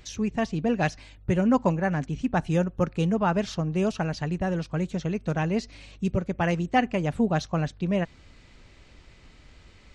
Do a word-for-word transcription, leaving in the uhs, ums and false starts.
suizas y belgas, pero no con gran anticipación, porque no va a haber sondeos a la salida de los colegios electorales y porque para evitar que haya fugas con las primeras